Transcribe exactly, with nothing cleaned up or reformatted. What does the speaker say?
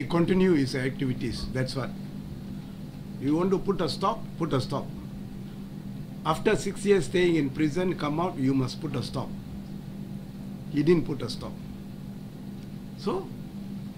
Continue his activities. That's what. You want to put a stop? Put a stop. After six years staying in prison, come out, you must put a stop. He didn't put a stop. So,